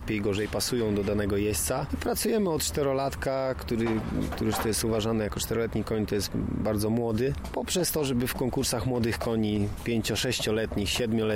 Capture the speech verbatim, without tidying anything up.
gorzej pasują do danego jeźdźca. Pracujemy od czterolatka, który, który to jest uważany jako czteroletni koń, to jest bardzo młody, poprzez to, żeby w konkursach młodych koni pięcio-sześcioletnich, siedmioletnich